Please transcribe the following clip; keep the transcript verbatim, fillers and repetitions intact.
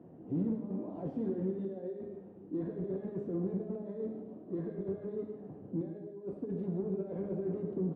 ही अशी राहिलेली आहे. एका ठिकाणी संविधान आहे, एका ठिकाणी न्याय व्यवस्थेची बूज राखण्यासाठी